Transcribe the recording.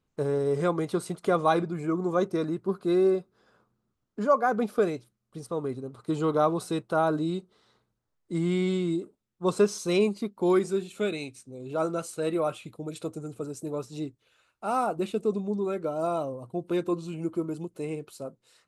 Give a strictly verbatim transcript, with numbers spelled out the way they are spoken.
É, realmente eu sinto que a vibe do jogo não vai ter ali, porque jogar é bem diferente, principalmente, né? Porque jogar você tá ali e você sente coisas diferentes, né? Já na série eu acho que como eles estão tentando fazer esse negócio de ah, deixa todo mundo legal, acompanha todos os núcleos ao mesmo tempo, sabe?